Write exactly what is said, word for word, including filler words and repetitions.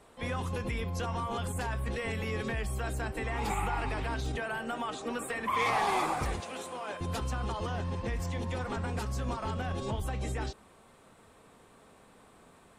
Yoxdur deyib cavanlıq səhvi də eləyir. Mercedes sətələyən qızlar qaqaş görəndə maşınımı selfie eləyir. Çəkmiş boyu, qaçar dalı, heç kim görmədən qaçım aranı. on səkkiz yaş